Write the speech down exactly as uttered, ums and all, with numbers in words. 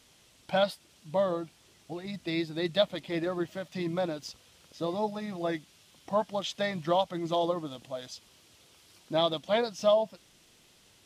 pest bird will eat these, and they defecate every fifteen minutes. So they'll leave like purplish stained droppings all over the place. Now the plant itself